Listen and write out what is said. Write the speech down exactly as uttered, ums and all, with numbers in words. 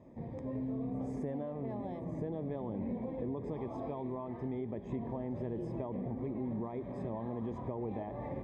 Cine, Cinevillain. It looks like it's spelled wrong to me, but she claims that it's spelled completely right, so I'm going to just go with that.